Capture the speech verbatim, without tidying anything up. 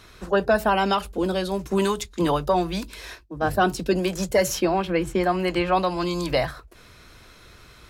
Je ne pourrais pas faire la marche pour une raison ou pour une autre qui n'aurait pas envie. On va faire un petit peu de méditation. Je vais essayer d'emmener les gens dans mon univers.